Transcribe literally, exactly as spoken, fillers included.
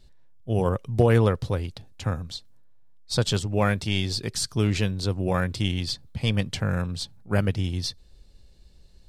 or boilerplate terms, such as warranties, exclusions of warranties, payment terms, remedies.